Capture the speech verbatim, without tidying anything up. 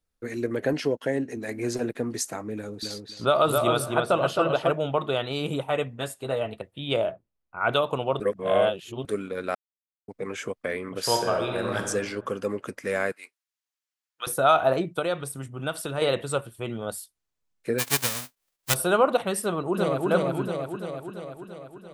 اللي ما كانش واقعي الاجهزه اللي كان بيستعملها بس. ده قصدي، بس حتى الاشرار اللي بيحاربهم برضه يعني ايه يحارب ناس كده، يعني كان في عداوه كانوا برضه آه شهود دول لا ما كانوش واقعيين، مش بس واقعيين يعني واحد زي الجوكر ده ممكن تلاقيه عادي بس اه الاقيه بطريقه، بس مش بنفس الهيئه اللي بتظهر في الفيلم مثلا. كده كده بس انا برضه احنا لسه بنقول زي افلام